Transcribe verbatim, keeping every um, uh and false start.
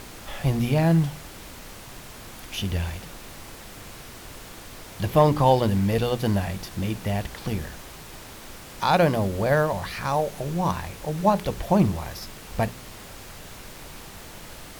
In the end, she died. The phone call in the middle of the night made that clear. I don't know where or how or why or what the point was, but